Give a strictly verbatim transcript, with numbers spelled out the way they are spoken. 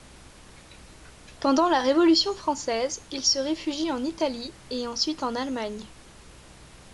Pendant la Révolution française, il se réfugie en Italie et ensuite en Allemagne.